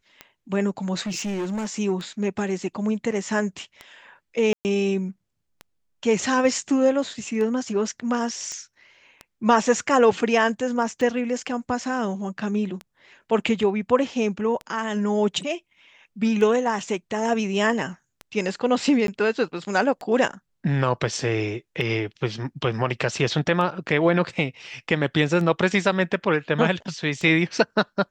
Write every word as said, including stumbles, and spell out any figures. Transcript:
Bueno, como suicidios masivos, me parece como interesante. Em, ¿Qué sabes tú de los suicidios masivos más, más escalofriantes, más terribles que han pasado, Juan Camilo? Porque yo vi, por ejemplo, anoche, vi lo de la secta davidiana. ¿Tienes conocimiento de eso? Es una locura. No, pues, eh, eh, pues, m- pues Mónica, sí es un tema, qué bueno que, que me pienses, no precisamente por el tema de los suicidios,